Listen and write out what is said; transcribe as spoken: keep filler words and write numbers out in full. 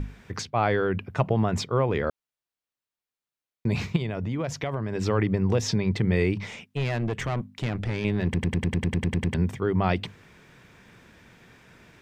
expired a couple months earlier. You know, the U S government has already been listening to me and the Trump campaign and, and through my